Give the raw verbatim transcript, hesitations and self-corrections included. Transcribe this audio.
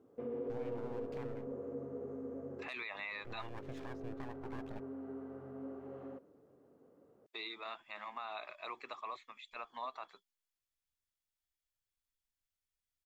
حلو يعني ده مفيش حاجه اسمها ثلاث نقط. بايه بقى يعني هما قالوا كده خلاص مفيش ثلاث نقط هتت...